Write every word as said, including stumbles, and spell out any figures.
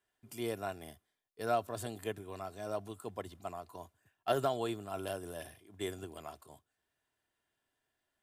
வீட்லேயே நான் ஏதாவது பிரசங்க கேட்டுக்குவேனாக்கும், ஏதாவது புக்கை படிச்சுப்பேனாக்கும், அதுதான் ஓய்வு நாளில் அதில் இப்படி இருந்துக்குவேனாக்கும்.